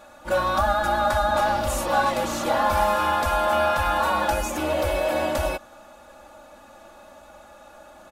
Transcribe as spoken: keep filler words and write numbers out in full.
как свое счастье.